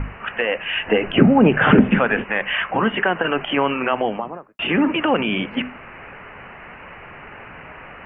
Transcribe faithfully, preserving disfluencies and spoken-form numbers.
で今日に関してはですね、この時間帯の気温がもう間もなくじゅうにどに